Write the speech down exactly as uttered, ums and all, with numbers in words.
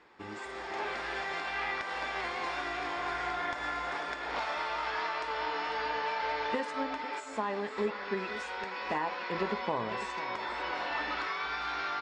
This one silently creeps back into the forest.